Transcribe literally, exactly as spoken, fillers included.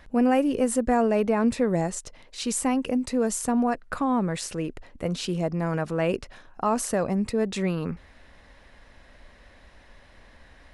When Lady Isabel lay down to rest, she sank into a somewhat calmer sleep than she had known of late, also into a dream.